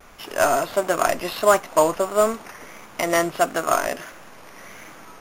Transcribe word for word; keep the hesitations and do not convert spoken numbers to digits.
uh, subdivide. Just select both of them, and then subdivide.